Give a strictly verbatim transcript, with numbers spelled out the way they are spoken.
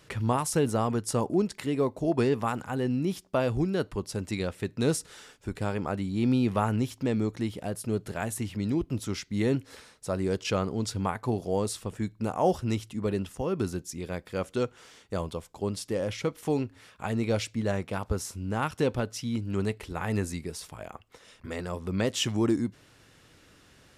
Marcel Sabitzer und Gregor Kobel waren alle nicht bei hundertprozentiger Fitness. Für Karim Adeyemi war nicht mehr möglich, als nur dreißig Minuten zu spielen. Salih Özcan und Marco Reus verfügten auch nicht über den Vollbesitz ihrer Kräfte. Ja, und aufgrund der Erschöpfung einiger Spieler gab es nach der Partie nur eine kleine Siegesfeier. Man of the Match wurde übrigens